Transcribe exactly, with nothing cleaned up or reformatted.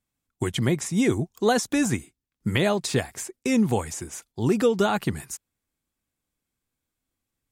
which makes you less busy. Mail checks, invoices, legal documents.